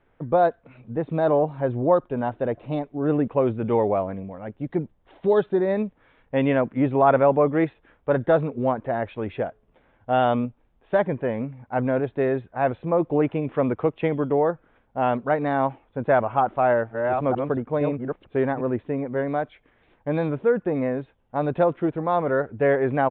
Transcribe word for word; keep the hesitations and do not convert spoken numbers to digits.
but this metal has warped enough that I can't really close the door well anymore. Like, you could force it in and, you know, use a lot of elbow grease, but it doesn't want to actually shut. Um, second thing I've noticed is I have smoke leaking from the cook chamber door. Um, right now, since I have a hot fire, the smoke's pretty clean, so you're not really seeing it very much. And then the third thing is, on the Tell Truth thermometer, there is now